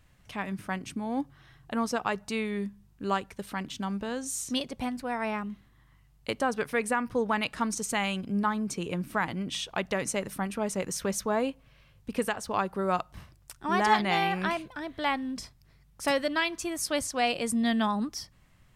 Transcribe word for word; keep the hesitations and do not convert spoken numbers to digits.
counting French more. And also I do like the French numbers. Me, it depends where I am. It does, but for example, when it comes to saying ninety in French, I don't say it the French way, I say it the Swiss way, because that's what I grew up oh, learning. I don't know, I, I blend. So the ninety, the Swiss way is ninety.